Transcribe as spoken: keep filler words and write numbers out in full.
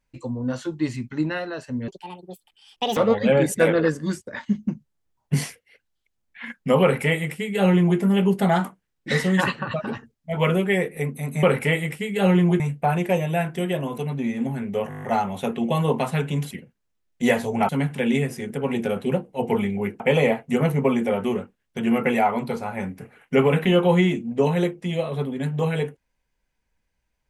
como una subdisciplina de la semiótica. Pero eso a los lingüistas no les gusta. No, pero es que, es que a los lingüistas no les gusta nada. Eso dice. Me acuerdo que, en, en, en- pero es que, es que a los lingüistas hispánicos allá en la Antioquia nosotros nos dividimos en dos ramas. O sea, tú cuando pasas el quinto ciclo, y ya sos una semestre eliges si irte por literatura o por lingüística. Pelea, yo me fui por literatura. Entonces yo me peleaba con toda esa gente. Lo peor es que yo cogí dos electivas, o sea, tú tienes dos electivas